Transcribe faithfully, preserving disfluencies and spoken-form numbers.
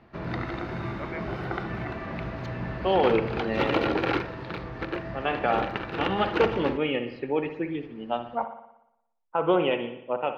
そうですね。まあ、なんか、あんま一つの分野に絞りすぎずに、なんか、他分野にわた